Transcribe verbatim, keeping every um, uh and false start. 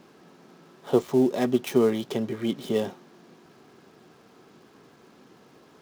Her full obituary can be read here.